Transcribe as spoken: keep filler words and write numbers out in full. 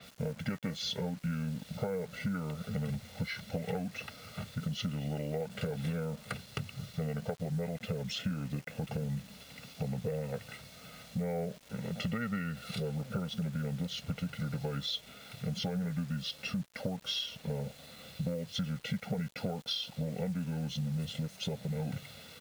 Now to get this out, you pry up here and then push, pull out. You can see there's a little lock tab there, and then a couple of metal tabs here that hook on on the back. Now, uh, today the uh, repair is going to be on this particular device, and so I'm going to do these two Torx uh, bolts. These are T twenty Torx. We'll undo those, and then this lifts up and out.